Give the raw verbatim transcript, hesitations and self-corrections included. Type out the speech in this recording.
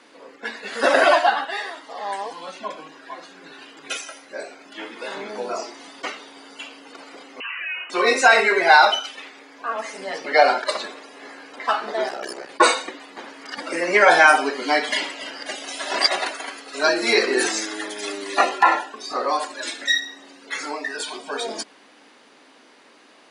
So inside here we have, oxygen. We got oxygen. Carbon dioxide. And then here I have liquid nitrogen. The idea is, start off with this. I want to do this one first.